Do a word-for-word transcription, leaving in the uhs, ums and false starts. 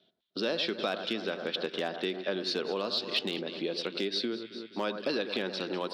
Az első pár kézzel festett játék először olasz és német piacra készült, majd ezerkilencszáznyolcvankilencben